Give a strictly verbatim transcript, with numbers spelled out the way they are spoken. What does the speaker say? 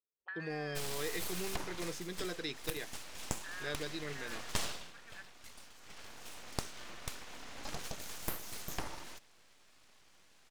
Como es como un reconocimiento a la trayectoria. Le da platino al menos.